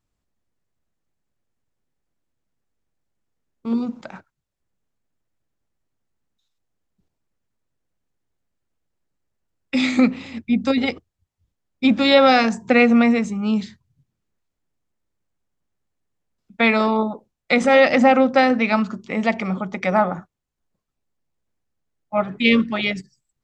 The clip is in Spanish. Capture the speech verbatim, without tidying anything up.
Upa. Y tú, lle- y tú llevas tres meses sin ir, pero esa, esa ruta, digamos que es la que mejor te quedaba, por tiempo y eso.